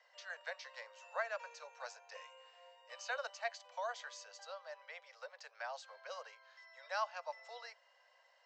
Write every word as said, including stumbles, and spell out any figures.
adventure games right up until present day. Instead of the text parser system and maybe limited mouse mobility, you now have a fully